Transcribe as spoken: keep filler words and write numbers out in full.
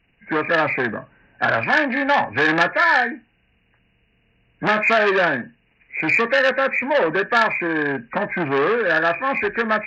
Tu vas faire un célibat. À la fin, il dit non, j'ai le matai. Matza Yain. C'est Soter et Atzmo. Au départ, c'est quand tu veux, et à la fin, c'est que Matza.